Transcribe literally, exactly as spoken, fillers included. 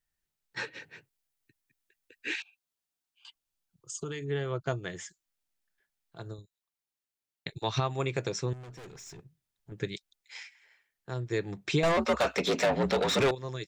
それぐらいわかんないです。あの、もうハーモニカとかそんな程度っすよ。ほんとに。なんで、もうピアノとかって聞いたらほんと恐れおののい